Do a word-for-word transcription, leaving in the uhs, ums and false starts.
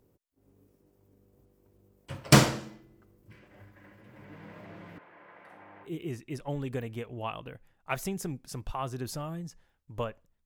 is is only going to get wilder. I've seen some some positive signs, but